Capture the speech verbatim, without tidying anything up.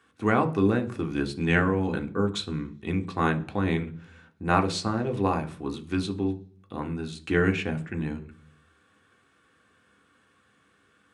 Throughout the length of this narrow and irksome inclined plane, not a sign of life was visible on this garish afternoon.